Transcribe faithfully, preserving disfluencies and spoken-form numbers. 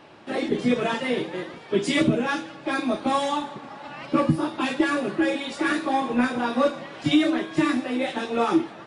đây phải chia bờ đây phải chia bờ cam mà co không sắp bài trang ở đây đi sang con của nam ra vớt chia mà trang đây mẹ đang làm